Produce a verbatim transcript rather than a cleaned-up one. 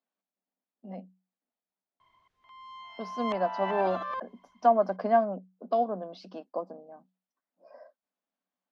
네. 좋습니다. 저도 듣자마자 그냥 떠오르는 음식이 있거든요.